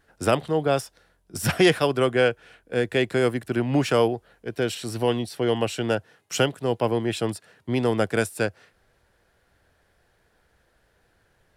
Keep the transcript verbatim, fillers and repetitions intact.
zamknął gaz, zajechał drogę K K-owi, który musiał też zwolnić swoją maszynę, przemknął Paweł Miesiąc, minął na kresce.